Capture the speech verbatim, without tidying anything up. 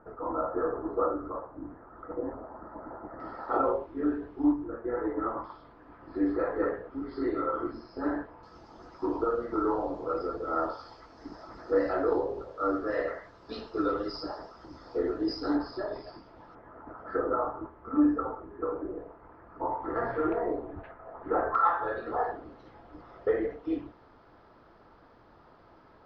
quand l'affaire reçoit des sorties. Alors Dieu pousse la bienveillance jusqu'à faire pousser un Christ saint pour donner de l'ombre à sa grâce, mais à l'autre, un verre pique le ricin, et le ricin sèche. Cela de plus en plus curieux, en plein soleil, il attrape la migraine, et il quitte.